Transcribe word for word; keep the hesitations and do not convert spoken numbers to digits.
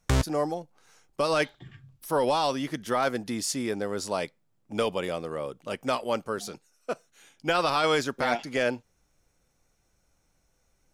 to normal. But like for a while, you could drive in D C and there was like nobody on the road, like not one person. Now the highways are packed yeah. again.